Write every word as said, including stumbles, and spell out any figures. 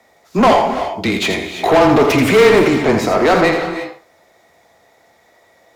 No, dice, quando ti viene di pensare a me,